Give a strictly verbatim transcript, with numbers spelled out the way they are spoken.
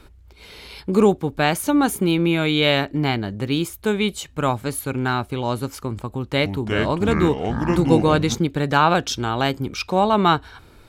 Grupu pesama snimio je Nenad Ristović, profesor na Filozofskom fakultetu u Beogradu, dugogodišnji predavač na letnjim školama,